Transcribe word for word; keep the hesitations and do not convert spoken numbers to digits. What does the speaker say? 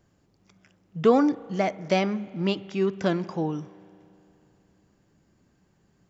Don't let them make you turn cold.